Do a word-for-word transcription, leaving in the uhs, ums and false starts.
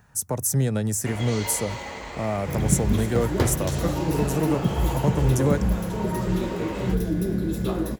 спортсмены, они соревнуются, а, там, условно, на игровых приставках друг с другом, а потом надевают